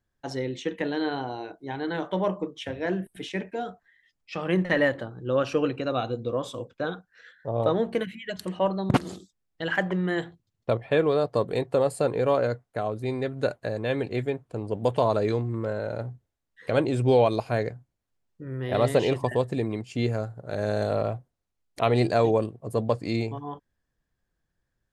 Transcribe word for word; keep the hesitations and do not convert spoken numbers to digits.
زي الشركة اللي أنا يعني أنا يعتبر كنت شغال في شركة شهرين ثلاثة، اللي هو شغل كده بعد الدراسة وبتاع. اه. فممكن أفيدك في الحوار ده م- إلى حد ما. طب حلو ده. طب انت مثلا ايه رأيك، عاوزين نبدأ آه، نعمل ايفنت نظبطه على يوم آه، كمان اسبوع ولا حاجة؟ يعني مثلا ايه ماشي ده. الخطوات اللي بنمشيها؟ آه، اعمل ايه الاول، اظبط ايه؟ اه